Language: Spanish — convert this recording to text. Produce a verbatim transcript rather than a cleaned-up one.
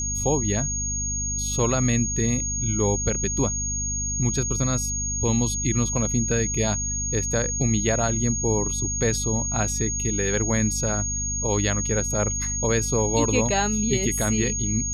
fobia solamente lo perpetúa. Muchas personas podemos irnos con la finta de que ah, este, humillar a alguien por su peso hace que le dé vergüenza o ya no quiera estar obeso o gordo. Y que cambie. Y que cambie. Sí. Y